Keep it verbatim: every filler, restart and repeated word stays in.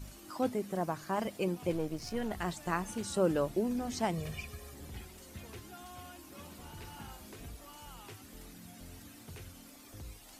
Dejó de trabajar en televisión hasta hace solo unos años.